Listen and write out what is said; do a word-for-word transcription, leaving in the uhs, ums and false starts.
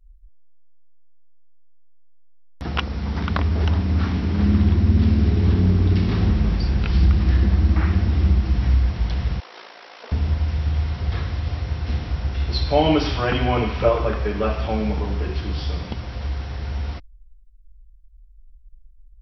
This poem is for anyone who felt like they left home a little bit too soon.